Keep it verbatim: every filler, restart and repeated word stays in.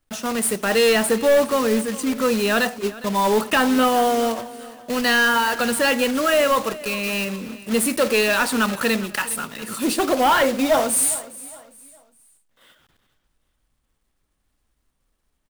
yo me separé hace poco, me dice el chico, y ahora estoy como buscando una conocer a alguien nuevo porque necesito que haya una mujer en mi casa, me dijo. Y yo como, ¡ay, Dios!